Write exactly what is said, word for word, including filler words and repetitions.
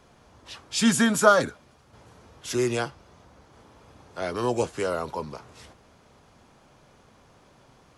She's inside. Senior? Alright, I'm gonna go fair and come back.